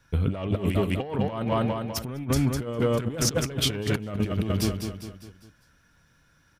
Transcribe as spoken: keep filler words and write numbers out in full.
la Ludovic Orban, spunând că trebuia să plece în Argentina.